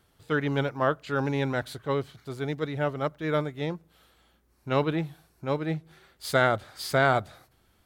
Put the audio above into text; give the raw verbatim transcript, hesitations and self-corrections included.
thirty-minute mark, Germany and Mexico. If, does anybody have an update on the game? Nobody? Nobody? Sad, sad.